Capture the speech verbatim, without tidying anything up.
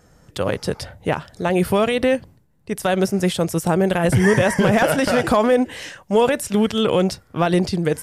Bedeutet. Ja, lange Vorrede. Die zwei müssen sich schon zusammenreißen. Nun erstmal herzlich willkommen, Moritz Ludl und Valentin Metz.